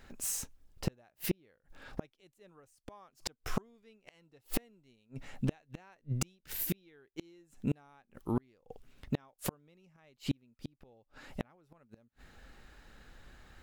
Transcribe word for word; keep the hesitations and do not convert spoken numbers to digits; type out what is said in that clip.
to that fear. Like, it's in response to proving and defending that that deep fear is not real. Now, for many high-achieving people, and I was one of them,